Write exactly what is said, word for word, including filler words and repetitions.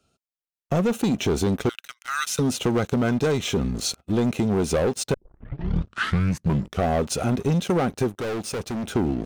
Other features include comparisons to recommendations, linking results to achievement cards, and interactive goal-setting tools.